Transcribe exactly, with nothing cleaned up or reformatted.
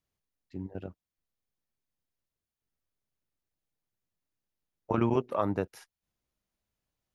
Dinlerim. Hollywood Undead.